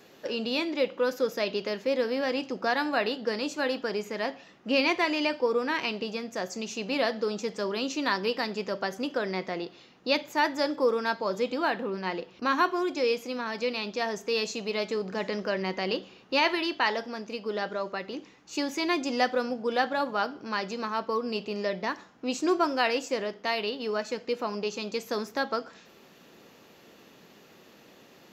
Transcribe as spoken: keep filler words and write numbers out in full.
Indian red cross सोसायटीतर्फे रविवारी तुकारामवाडी गणेशवाडी परिसरात घेण्यात आलेल्या कोरोना अँटीजन चाचणी शिबिरात दोनशे चौऱ्याऐंशी नागरिकांची तपासणी करण्यात आली। यात सात जण कोरोना पॉझिटिव्ह आढळून आले। महापौर जयश्री महाजन यांच्या हस्ते या शिबिराचे उद्घाटन करण्यात आले। यावेळी पालकमंत्री गुलाबराव पाटील, शिवसेना जिल्हा प्रमुख गुलाबराव वाघ, माजी महापौर नितीन लड्डा, विष्णू बंगाळे, शरद तायडे, युवा शक्ती फाउंडेशनचे संस्थापक